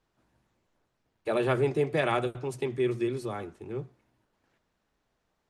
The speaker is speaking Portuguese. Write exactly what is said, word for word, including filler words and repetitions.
Que ela já vem temperada com os temperos deles lá, entendeu?